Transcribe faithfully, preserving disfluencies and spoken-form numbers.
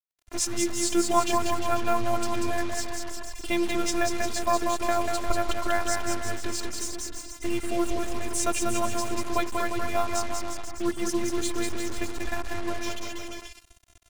This used to watch what you don't know what to do. Came to his methods, father's counts, whatever the grass and the distance. He forthwith made such a noise that quite quite young were easily persuaded to think it had been wished.